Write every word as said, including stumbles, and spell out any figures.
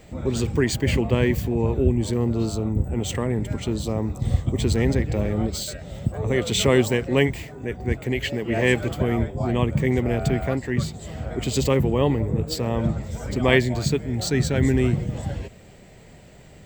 Which is a pretty special day for all New Zealanders and, and Australians, which is um, which is Anzac Day, and it's, I think it just shows that link, that, that connection that we have between the United Kingdom and our two countries, which is just overwhelming. It's um, it's amazing to sit and see so many